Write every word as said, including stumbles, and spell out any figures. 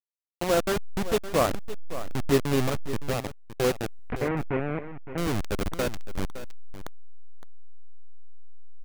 However, he did try. He did me much to try for the same thing to the present.